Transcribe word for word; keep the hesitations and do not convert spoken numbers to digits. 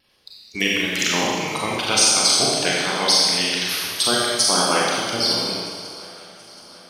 Neben dem Piloten konnte das als Hochdecker ausgelegte Flugzeug zwei weitere Personen.